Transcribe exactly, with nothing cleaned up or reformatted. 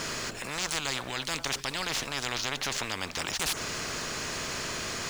ni de la igualdad entre españoles ni de los derechos fundamentales.